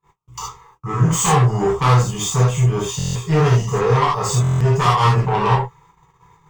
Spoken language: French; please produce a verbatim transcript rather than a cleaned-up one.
Le Luxembourg passe du statut de fief héréditaire à celui d'État indépendant.